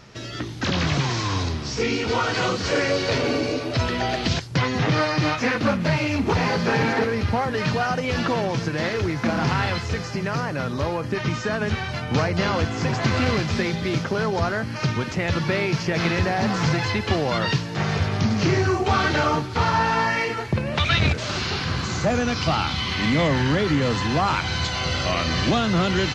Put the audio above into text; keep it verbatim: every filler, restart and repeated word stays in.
C one oh three. Tampa Bay weather. It's going to be partly cloudy and cold today. We've got a high of sixty-nine, a low of fifty-seven. Right now it's sixty-two in Saint Pete, Clearwater, with Tampa Bay checking in at sixty-four. Q one oh five. seven o'clock, and your radio's locked on one hundred.